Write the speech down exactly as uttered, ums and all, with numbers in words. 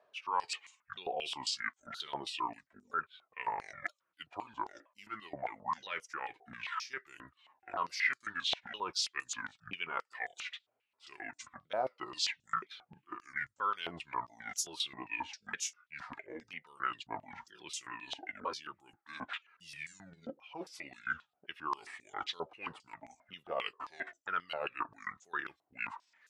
drops. You'll also see it from down necessarily bored. Um, it turns out, even though my real life job is shipping, um, shipping is still expensive, even at cost. So to combat this, we, any Burn-Ins members that's listening to this, which you should all be Burn-Ins members if you're listening to this, otherwise you're broke bitch, you, hopefully, if you're a Flash or a Points member, you've got a cook and a magnet waiting for you. We've